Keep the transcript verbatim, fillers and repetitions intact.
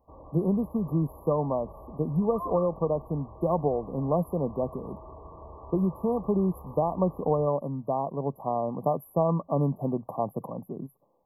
The industry grew so much that U S oil production doubled in less than a decade. But you can't produce that much oil in that little time without some unintended consequences.